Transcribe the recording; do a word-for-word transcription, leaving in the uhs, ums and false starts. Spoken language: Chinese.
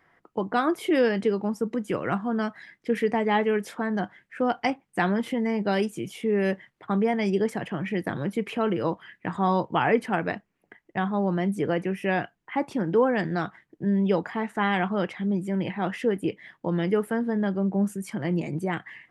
我刚去这个公司不久，然后呢，就是大家就是撺的说，哎，咱们去那个一起去旁边的一个小城市，咱们去漂流，然后玩一圈儿呗。然后我们几个就是还挺多人呢，嗯，有开发，然后有产品经理，还有设计，我们就纷纷的跟公司请了年假，